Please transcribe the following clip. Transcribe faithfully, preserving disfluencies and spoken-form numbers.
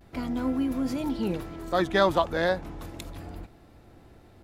I know we was in here. Those girls up there,